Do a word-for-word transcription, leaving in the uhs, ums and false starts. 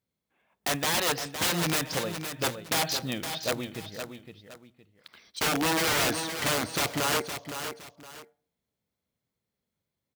And that is fundamentally the best news that we could hear. So we realize kind of tough night.